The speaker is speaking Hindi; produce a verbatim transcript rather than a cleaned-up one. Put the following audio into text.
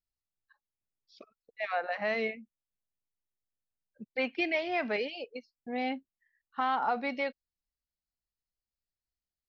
सोचने वाला है ये। ट्रिकी नहीं है भाई इसमें। हाँ अभी देखो।